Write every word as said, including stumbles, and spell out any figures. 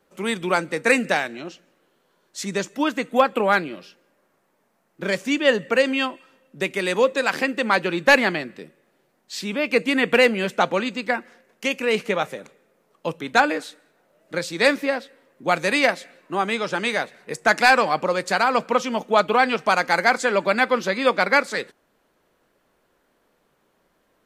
construir durante treinta años, si después de cuatro años recibe el premio de que le vote la gente mayoritariamente, si ve que tiene premio esta política, ¿qué creéis que va a hacer? ¿Hospitales? ¿Residencias? ¿Guarderías? No, amigos y amigas, está claro, aprovechará los próximos cuatro años para cargarse lo que no ha conseguido cargarse.